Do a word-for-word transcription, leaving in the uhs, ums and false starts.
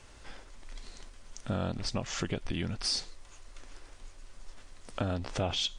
And let's not forget the units. And that